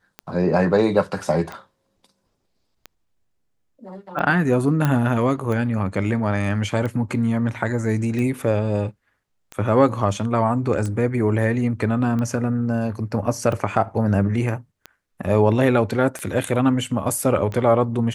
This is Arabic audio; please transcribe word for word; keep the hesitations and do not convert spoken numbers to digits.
هي- هيبقى ايه اجابتك ساعتها؟ عادي اظن ه- هواجهه يعني وهكلمه، انا يعني مش عارف ممكن يعمل حاجة زي دي ليه. ف فهواجهه عشان لو عنده اسباب يقولها لي، يمكن انا مثلا كنت مقصر في حقه من قبليها. أه والله لو طلعت في الاخر انا مش مقصر او طلع رده